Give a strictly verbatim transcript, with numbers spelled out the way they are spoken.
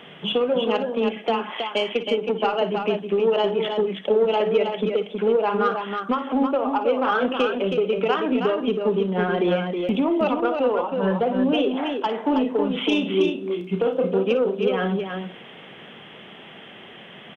solo un artista eh, che si occupava di pittura, di scultura, di architettura, ma, ma appunto aveva anche eh, delle grandi doti culinarie. Giungono proprio eh, da lui alcuni consigli piuttosto curiosi anche.